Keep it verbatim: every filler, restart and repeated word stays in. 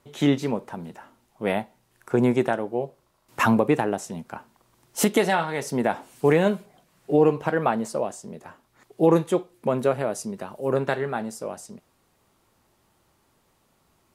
길지 못합니다. 왜? 근육이 다르고 방법이 달랐으니까. 쉽게 생각하겠습니다. 우리는 오른팔을 많이 써왔습니다. 오른쪽 먼저 해왔습니다. 오른다리를 많이 써왔습니다.